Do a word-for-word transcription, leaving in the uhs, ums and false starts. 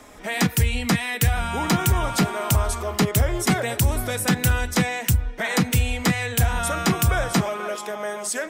efímera. Una noche nada más con mi baby. Si te gusta esa noche, ven dímela. Son tus besos los que me encienden.